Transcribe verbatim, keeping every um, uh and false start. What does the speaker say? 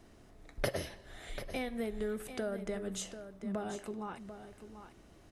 And they nerfed the damage by like a lot.